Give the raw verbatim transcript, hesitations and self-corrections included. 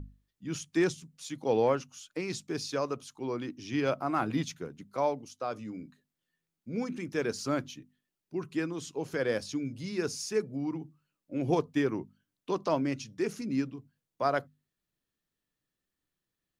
e os textos psicológicos, em especial da psicologia analítica, de Carl Gustav Jung. Muito interessante, porque nos oferece um guia seguro, um roteiro totalmente definido para